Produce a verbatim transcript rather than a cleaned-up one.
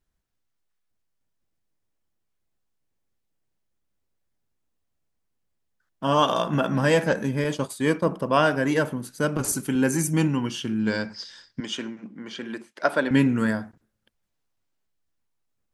اه ما ما هي هي شخصيتها بطبعها جريئة في المسلسلات، بس في اللذيذ منه، مش ال مش ال مش اللي تتقفل منه يعني.